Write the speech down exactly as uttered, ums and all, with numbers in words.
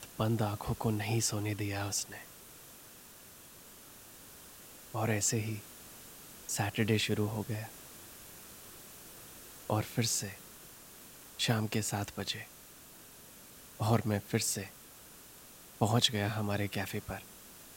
बंद आंखों को नहीं सोने दिया उसने। और ऐसे ही सैटरडे शुरू हो गया और फिर से शाम के सात बजे और मैं फिर से पहुंच गया हमारे कैफ़े पर।